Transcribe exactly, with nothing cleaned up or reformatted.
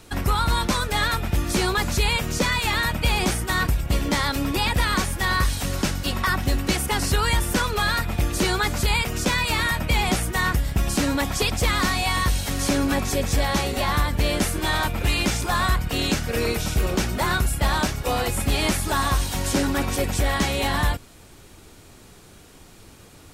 Голову нам сумасшедшая весна, и нам не до сна. И от любви схожу я с ума. Сумасшедшая весна, сумасшедшая, сумасшедшая весна пришла и крышу нам с тобой снесла. Сумасшедшая.